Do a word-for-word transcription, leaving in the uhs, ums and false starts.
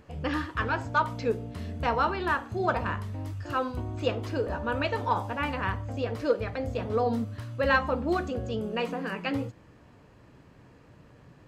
นะคะอ่านว่า stop ถึกแต่ว่าเวลาพูดอะค่ะคำเสียงถึกอะมันไม่ต้องออกก็ได้นะคะเสียงถึกเนี่ยเป็นเสียงลมเวลาคนพูดจริงๆในสถานการณ์